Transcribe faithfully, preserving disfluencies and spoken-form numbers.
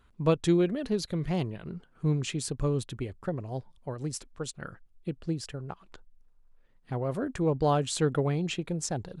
But to admit his companion, whom she supposed to be a criminal, or at least a prisoner, it pleased her not. However, to oblige Sir Gawain she consented,